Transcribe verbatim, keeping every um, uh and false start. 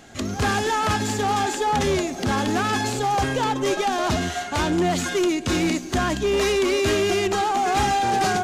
Θα αλλάξω ζωή, θα αλλάξω καρδιά, αναισθητή θα γίνω.